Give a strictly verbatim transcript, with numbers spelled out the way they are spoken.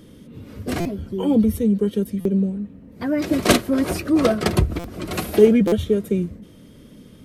Thank you. I'm gonna be saying you brush your teeth in the morning. I brush your teeth for school. Baby, brush your teeth.